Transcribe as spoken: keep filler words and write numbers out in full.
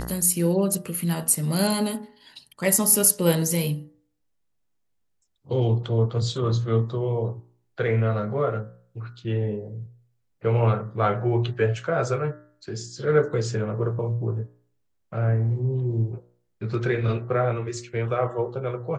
Tá ansioso pro final de semana? Quais são os seus planos aí? Ou tô, tô ansioso, viu? Eu tô treinando agora, porque tem uma lagoa aqui perto de casa, né? Não sei se você já deve conhecer, a Lagoa da Pampulha. Aí eu tô treinando para no mês que vem eu dar a volta nela